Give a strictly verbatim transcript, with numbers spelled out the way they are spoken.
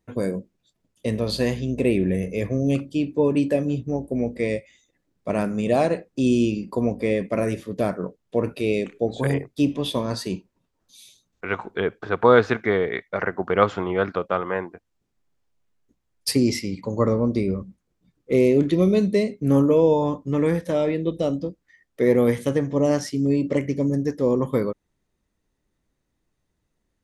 el juego. Entonces es increíble. Es un equipo ahorita mismo como que para admirar y como que para disfrutarlo, porque Sí. pocos equipos son así. Recu- eh, se puede decir que recuperó su nivel totalmente. Sí, sí, concuerdo contigo. Eh, últimamente no lo, no los estaba viendo tanto, pero esta temporada sí me vi prácticamente todos los juegos.